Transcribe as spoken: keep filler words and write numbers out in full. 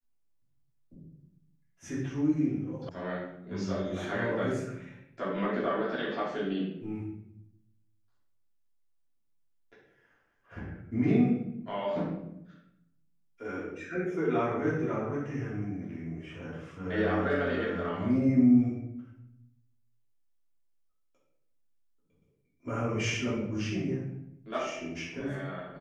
ستروين، اه. تمام، اسأل ماشي، حاجة اه، تانية. اسأل. طب ماركة عربية تانية بحرف الميم. مم. مين؟ اه. آه، مش عارف العربيات العربيات تايهة مني ليه، مش عارف. هي عربية غالية جدا آه، عامة. ميم. ما هو مش لامبورجيني يعني. لا. مش مش هتنفع. هي